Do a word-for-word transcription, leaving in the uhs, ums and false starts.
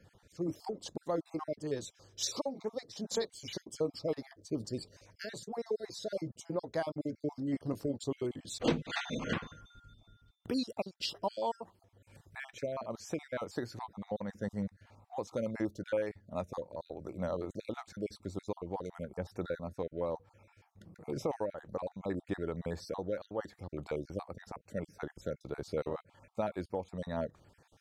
through thought-provoking ideas, strong conviction tips for short-term trading activities. As we always say, do not gamble with more than you can afford to lose. B H R. H R, I was sitting there at six o'clock in the morning thinking, what's going to move today? And I thought, oh, you know, I looked at this because there was a lot of volume in it yesterday, and I thought, well, it's all right, but I'll maybe give it a miss. I'll wait, I'll wait a couple of days. I think it's up twenty to thirty percent today, so uh, that is bottoming out.